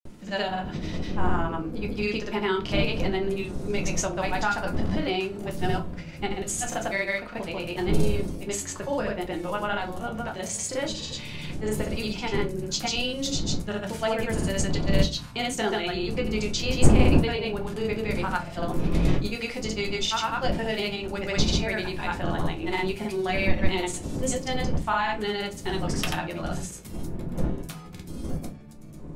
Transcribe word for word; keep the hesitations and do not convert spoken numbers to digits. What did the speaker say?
the um, you, you keep the pound cake, and then you mix some white chocolate pudding with milk, and it sets up very, very quickly, and then you mix the foil with it. But what, what I love about this dish is that you can change the, the flavors of this dish instantly. You could do cheesecake pudding with blueberry pie filling. You could do chocolate pudding with, with cherry pie filling, and then you can layer it, and it's instant, five minutes, and it looks fabulous.